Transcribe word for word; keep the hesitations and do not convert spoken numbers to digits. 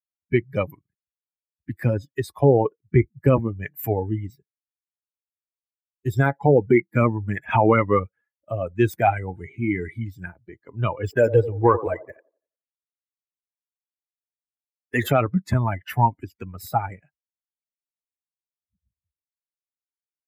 big government, because it's called big government for a reason. It's not called big government. However, uh, this guy over here, he's not big. No, it's, that doesn't work like that. They try to pretend like Trump is the Messiah.